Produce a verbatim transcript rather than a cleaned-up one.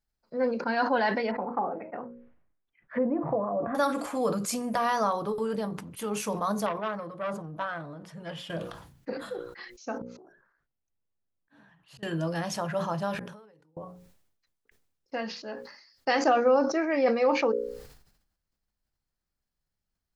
那你朋友后来被你哄好了没有？肯定哄啊！他当时哭我都惊呆了，我都有点不就手忙脚乱的，我都不知道怎么办了，真的是。笑死，是的，我感觉小时候好笑是特别多。确实，咱小时候就是也没有手